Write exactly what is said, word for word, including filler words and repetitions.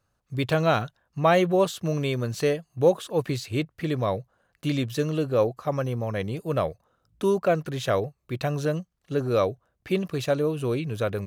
बिथाङा माई बस मुंनि मोनसे बक्स-अफिस हिट फिल्मआव दिलीपजों लोगोआव खामानि मावनायनि उनाव टु कान्ट्रीसआव बिथांजों लोगोआव फिन फैसालिआव जयै नुजादोंमोन।